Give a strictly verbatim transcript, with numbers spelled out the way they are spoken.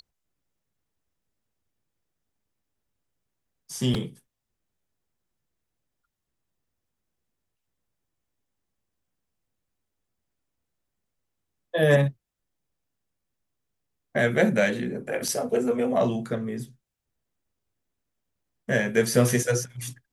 Sim. É, é verdade. Deve ser uma coisa meio maluca mesmo. É, deve ser uma sensação.